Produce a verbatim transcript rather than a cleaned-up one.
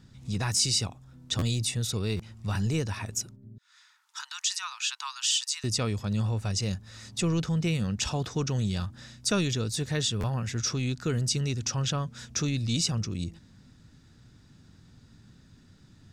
以大欺小，成为一群所谓顽劣的孩子。很多支教老师到了实际的教育环境后发现，就如同电影《超脱》中一样，教育者最开始往往是出于个人经历的创伤，出于理想主义，